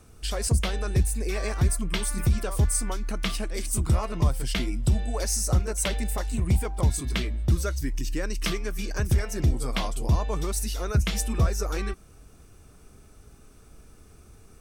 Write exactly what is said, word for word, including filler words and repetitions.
Scheiß aus deiner letzten R R eins, nur bloß nie wieder. Fotze, man kann dich halt echt so gerade mal verstehen. Dugo, es ist an der Zeit, den fucking Reverb down zu drehen. Du sagst wirklich gern, ich klinge wie ein Fernsehmoderator, aber hörst dich an, als liest du leise eine